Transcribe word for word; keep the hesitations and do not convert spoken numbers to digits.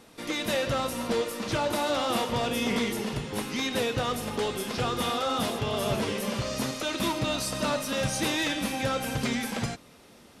Ginedan mod canavari, ginedan mod canavari, târdum ăsta ți-e simganti.